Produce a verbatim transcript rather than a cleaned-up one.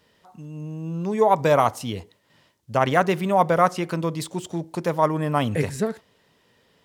nu e o aberație, dar ea devine o aberație când o discuți cu câteva luni înainte. Exact.